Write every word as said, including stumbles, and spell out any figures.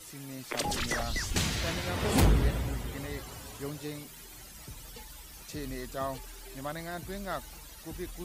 စီမင်းရှာဖွေနေတာတန်နိုင်ငံပုံစံရဲ့ဒီနေ့ရုံးချင်းအခြေအနေအကြောင်းမြန်မာနိုင်ငံအတွင်းကကိုဗစ်